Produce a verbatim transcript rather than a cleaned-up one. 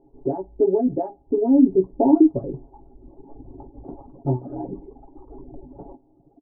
That's the way, that's the way, the spawn place. Alright.